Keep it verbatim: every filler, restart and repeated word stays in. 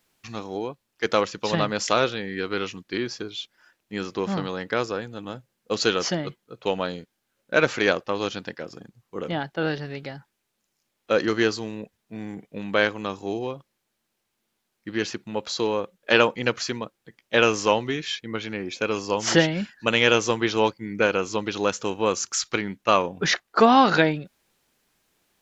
na rua. Que estavas tipo a mandar Sim. mensagem e a ver as notícias. Tinhas a tua Hum, família em casa ainda, não é? Ou seja, a, sim. a- a tua mãe. Era feriado, estava toda a gente em casa ainda. Whatever. Yeah, toda a gente ligada. Ah, e ouvias um, um, um berro na rua e vias tipo uma pessoa. Era, ainda por cima, era zombies. Imagina isto, era zombies. Sim. Mas nem era zombies de Walking Dead, era zombies de Last of Us que se sprintavam. Os que correm.